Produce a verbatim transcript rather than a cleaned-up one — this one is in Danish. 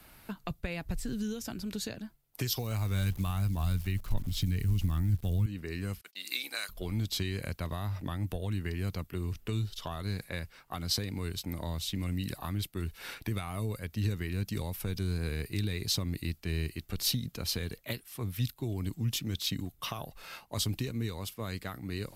og bære partiet videre, sådan som du ser det? Det tror jeg har været et meget, meget velkomment signal hos mange borgerlige vælgere. Fordi en af grundene til, at der var mange borgerlige vælgere, der blev dødtrætte af Anders Samuelsen og Simon Emil Ammitzbøll, det var jo, at de her vælgere, de opfattede L A som et, et parti, der satte alt for vidtgående ultimative krav, og som dermed også var i gang med